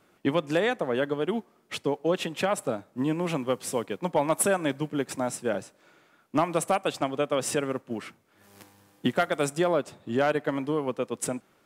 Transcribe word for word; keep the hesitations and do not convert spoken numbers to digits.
И вот для этого я говорю, что очень часто не нужен веб-сокет, ну, полноценная дуплексная связь. Нам достаточно вот этого сервер-пуш. И как это сделать, я рекомендую вот этот центр.